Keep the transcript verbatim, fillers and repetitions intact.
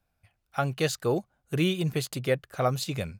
आं केसखौ रि-इनभेस्टिगेट खालामसिगोन।